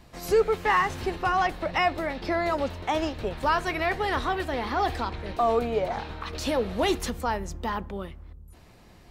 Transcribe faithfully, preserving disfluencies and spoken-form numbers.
Super fast, can fly like forever, and carry almost anything. Flies like an airplane and hovers like a helicopter. Oh, yeah. I can't wait to fly this bad boy.